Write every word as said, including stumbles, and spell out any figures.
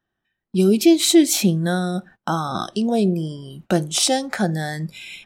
有一件事情呢，呃，因为你本身可能